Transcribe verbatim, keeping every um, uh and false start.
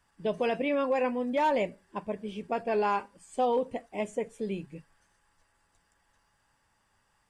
Dopo la prima guerra mondiale ha partecipato alla South Essex League.